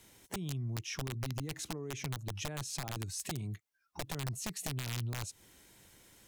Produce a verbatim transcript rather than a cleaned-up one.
theme, which will be the exploration of the jazz side of Sting, who turned sixty-nine last